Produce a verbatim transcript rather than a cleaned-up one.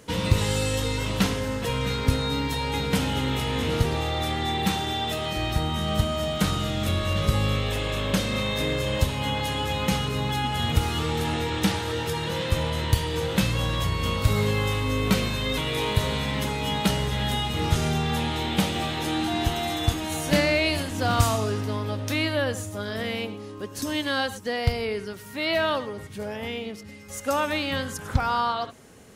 Between us days are filled with dreams. Scorpions crawl